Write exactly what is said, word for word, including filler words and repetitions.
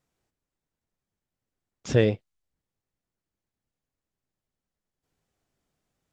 Sei.